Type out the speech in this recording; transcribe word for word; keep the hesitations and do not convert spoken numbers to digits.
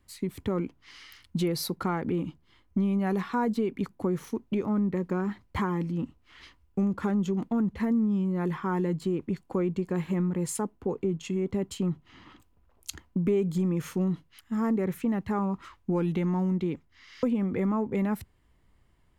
siftol je sukaɓe. Nyinyal ha je ɓikkoy fuɗɗi on daga taali. ɗum kanjum on tan nyinyal hala je ɓikkoy diga hemre sappo e jeetati be gimi fu ha nder finata wolde maunde. Himɓe mauɓe naftira